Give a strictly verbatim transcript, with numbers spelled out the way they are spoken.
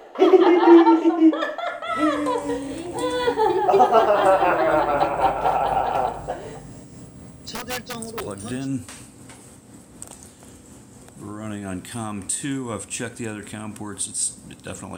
Plugged in. We're running on COM two. I've checked the other COM ports. It's definitely